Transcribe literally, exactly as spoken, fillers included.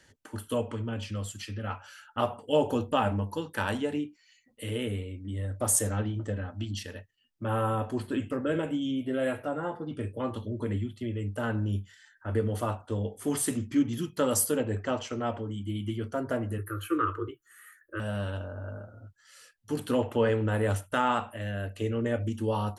Purtroppo immagino succederà a- o col Parma o col Cagliari e eh, passerà l'Inter a vincere. Ma purtro- il problema di- della realtà Napoli, per quanto comunque negli ultimi vent'anni abbiamo fatto forse di più di tutta la storia del calcio Napoli, dei- degli ottanta anni del calcio Napoli, eh, purtroppo è una realtà eh, che non è abituata